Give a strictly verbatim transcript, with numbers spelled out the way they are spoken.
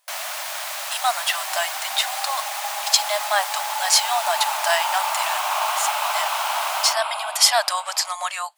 今の状態ってちょうどいちねんまえと同じような状態になってるんですよね。ちなみに私は動物の森を